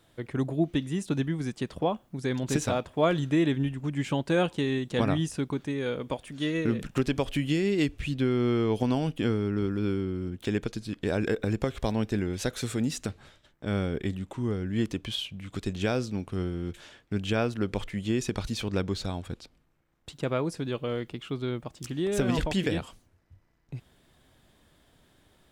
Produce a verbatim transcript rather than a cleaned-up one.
que le groupe existe. Au début, vous étiez trois. Vous avez monté ça. ça à trois. L'idée, elle est venue du coup du chanteur qui, est, qui a voilà. lui ce côté euh, portugais. Le et... côté portugais, et puis de Ronan, euh, le, le, qui à l'époque, était, à l'époque pardon, était le saxophoniste. Euh, et du coup, euh, lui était plus du côté de jazz. Donc euh, le jazz, le portugais, c'est parti sur de la bossa en fait. Picabao, ça veut dire euh, quelque chose de particulier? Ça veut dire pivert.